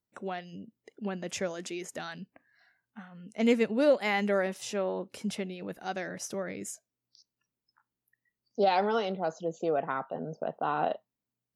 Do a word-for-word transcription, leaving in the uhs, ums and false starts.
when when the trilogy is done. Um, and if it will end, or if she'll continue with other stories. Yeah, I'm really interested to see what happens with that.